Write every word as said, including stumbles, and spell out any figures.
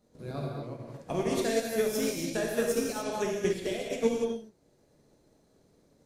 Ja. Aber wie stellt es für Sie? Ist das für Sie auch eine Bestätigung